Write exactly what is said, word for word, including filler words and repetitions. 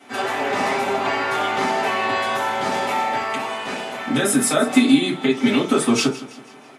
deset sati i pet minuta slušate